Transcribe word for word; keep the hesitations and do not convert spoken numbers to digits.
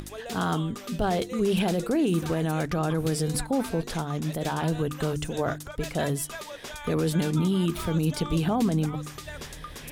Um, but we had agreed when our daughter was in school full-time that I would go to work because there was no need for me to be home anymore.